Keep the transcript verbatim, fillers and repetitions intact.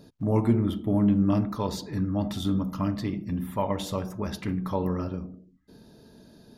Morgan was born in Mancos in Montezuma County in far southwestern Colorado.